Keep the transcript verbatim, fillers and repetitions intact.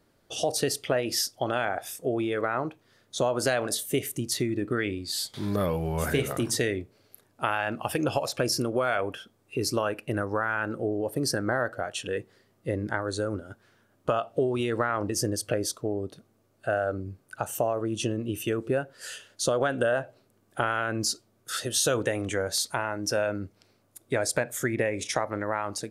hottest place on Earth all year round. So I was there when it's fifty-two degrees. No way. fifty-two. Um, I think the hottest place in the world is like in Iran, or I think it's in America actually, in Arizona. But all year round it's in this place called um, Afar region in Ethiopia. So I went there and it was so dangerous. And um, yeah, I spent three days traveling around to